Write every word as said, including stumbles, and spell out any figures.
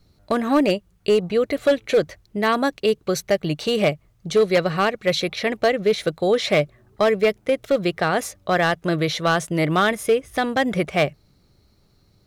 उन्होंने a beautiful truth नामक एक पुस्तक लिखी है, जो व्यवहार प्रशिक्षण पर विश्वकोश है और व्यक्तित्व विकास और आत्मविश्वास निर्माण से संबंधित है।